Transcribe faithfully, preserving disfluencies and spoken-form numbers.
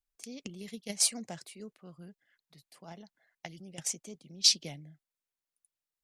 l'irrigation par tuyaux poreux de toile à l'université du Michigan.